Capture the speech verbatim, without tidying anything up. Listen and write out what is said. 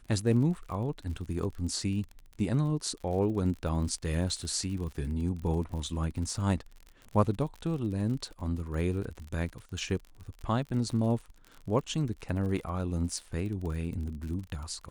As they moved out into the open sea, the animals all went downstairs to see what their new boat was like inside, while the doctor leaned on the rail at the back of the ship with a pipe in his mouth, watching the Canary Islands fade away in the blue dusk